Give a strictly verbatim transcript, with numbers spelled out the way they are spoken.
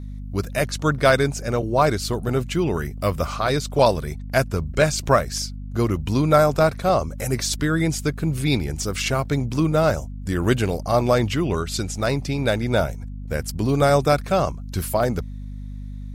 with expert guidance and a wide assortment of jewelry of the highest quality at the best price. Go to Blue Nile dot com and experience the convenience of shopping Blue Nile, the original online jeweler since nineteen ninety-nine. That's Blue Nile dot com to find the